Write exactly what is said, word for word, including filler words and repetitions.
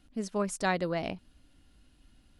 His voice died away.